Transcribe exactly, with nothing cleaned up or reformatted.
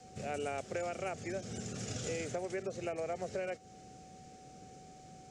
a la prueba rápida. Eh, estamos viendo si la logramos traer aquí.